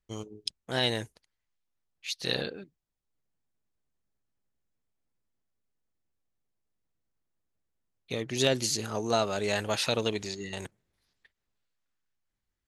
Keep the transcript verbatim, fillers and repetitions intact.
Hmm, aynen. İşte ya güzel dizi. Allah var yani başarılı bir dizi yani.